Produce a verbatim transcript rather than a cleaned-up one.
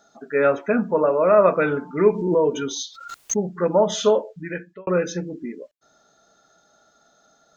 che al tempo lavorava per il Group Lotus, fu promosso direttore esecutivo.